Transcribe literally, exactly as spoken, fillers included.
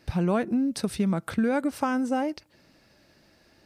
paar Leuten zur Firma Klöhr gefahren seid.